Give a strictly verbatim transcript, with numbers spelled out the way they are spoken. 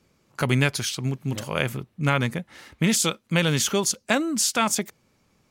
kabinet, dus dat moet, moet ja. gewoon even nadenken. Minister Melanie Schultz en staatssecretaris